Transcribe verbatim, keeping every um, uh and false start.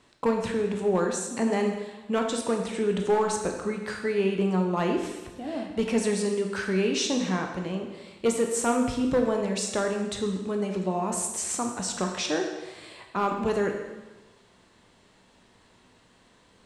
going through a divorce, and then not just going through a divorce, but recreating a life, yeah. because there's a new creation happening, is that some people, when they're starting to, when they've lost some a structure, um, whether